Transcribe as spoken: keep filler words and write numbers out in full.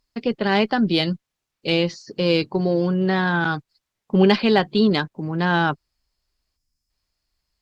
que trae también es eh, como una, como una gelatina, como una